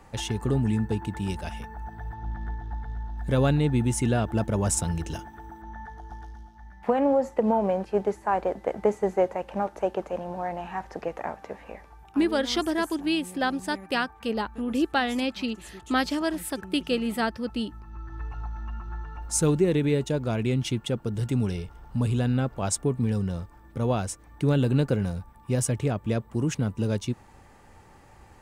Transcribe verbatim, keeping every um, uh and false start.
शेकडो मुलींपैकी ती एक आहे. रवानने बीबीसीला आपला प्रवास सांगितला. When was the moment you decided that this is it, I cannot take it anymore and I have to get out of here? मी वर्षभरापूर्वी इस्लामचा त्याग केला. रूढी पाळण्याची माझ्यावर सक्ती केली जात होती. सौदी अरेबियाच्या गार्डियनशिपच्या पद्धतीमुळे महिलांना पासपोर्ट मिळवणं, प्रवास किंवा लग्न करणं यासाठी आपल्या पुरुष नातलगाची